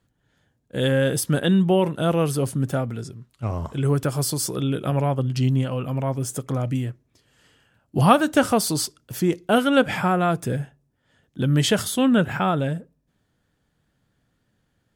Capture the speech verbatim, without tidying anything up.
اسمه inborn errors of metabolism آه. اللي هو تخصص الأمراض الجينية أو الأمراض الاستقلابية. وهذا التخصص في أغلب حالاته لما يشخصون الحالة